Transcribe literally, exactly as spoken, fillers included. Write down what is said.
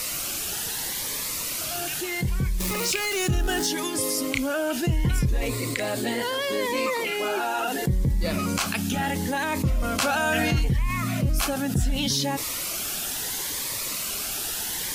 Traded in my truth for some rubbings. Like you got left with equal. Yeah, I got a Glock in my Rari. seventeen shots.